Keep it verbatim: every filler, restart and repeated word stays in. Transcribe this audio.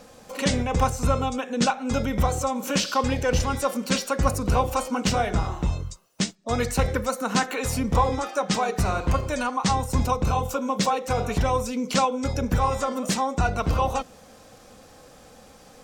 King, der passt zusammen mit nen Lappen, so wie Wasser am Fisch. Komm, leg deinen Schwanz auf den Tisch, zeig, was du drauf hast, mein Kleiner. Und ich zeig dir, was ne Hacke ist wie ein Baumarktarbeiter. Pack den Hammer aus und haut drauf immer weiter. Durch lausigen Glauben mit dem grausamen Sound, Alter, brauch